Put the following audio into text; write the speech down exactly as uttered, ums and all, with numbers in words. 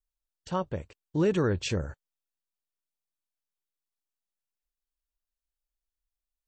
Literature.